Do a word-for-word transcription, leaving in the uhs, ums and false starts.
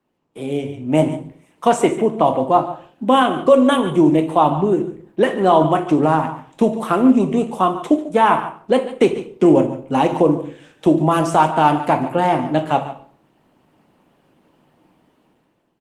เอเมนข้อสิบพูดต่อบอกว่าบ้างก็นั่งอยู่ในความมืดและเงามัจจุราชถูกขังอยู่ด้วยความทุกข์ยากและติดตรวนหลายคนถูกมารซาตานกลั่นแกล้งนะครับ